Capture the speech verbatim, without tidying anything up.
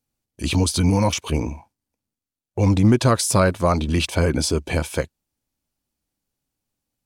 Ich musste nur noch springen. Um die Mittagszeit waren die Lichtverhältnisse perfekt.